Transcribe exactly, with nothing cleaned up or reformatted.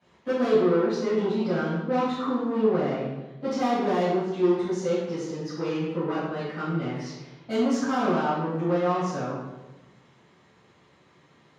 The laborers, their duty done, walked coolly away. The tagrag withdrew to a safe distance, waiting for what might come next, and Miss Carlyle moved away also.